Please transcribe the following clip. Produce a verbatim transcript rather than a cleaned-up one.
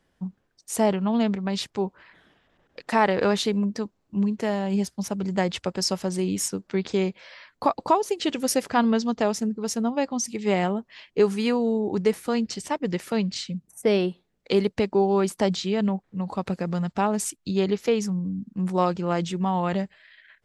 Sério, não lembro, mas, tipo, cara, eu achei muito, muita irresponsabilidade, tipo, a pessoa fazer isso, porque qual, qual o sentido de você ficar no mesmo hotel sendo que você não vai conseguir ver ela? Eu vi o, o Defante, sabe o Defante? Sei. Ele pegou estadia no, no Copacabana Palace e ele fez um, um vlog lá de uma hora